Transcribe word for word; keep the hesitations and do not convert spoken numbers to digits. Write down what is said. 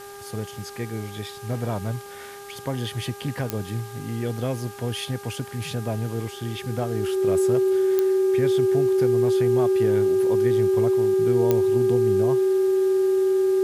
Solecznickiego już gdzieś nad ranem. Przespaliśmy się kilka godzin i od razu po śnie, po szybkim śniadaniu wyruszyliśmy dalej już w trasę. Pierwszym punktem na naszej mapie w odwiedzin Polaków było Rudomino.